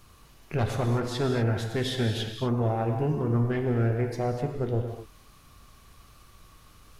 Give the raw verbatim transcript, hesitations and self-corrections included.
La formazione è la stessa del secondo album, ma non vengono realizzati prodotti.